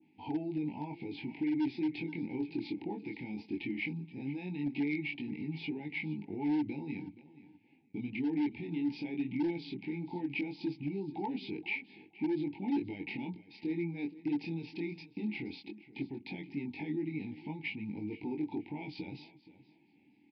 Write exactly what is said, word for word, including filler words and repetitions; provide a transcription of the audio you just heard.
hold an office who previously took an oath to support the Constitution and then engaged in insurrection or rebellion. The majority opinion cited U S Supreme Court Justice Neil Gorsuch, who was appointed by Trump, stating that it's in the state's interest to protect the integrity and functioning of the political process.